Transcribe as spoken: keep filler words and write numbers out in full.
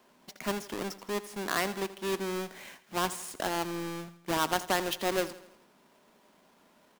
Kannst du uns kurz einen Einblick geben, was, ähm, ja, was deine Stelle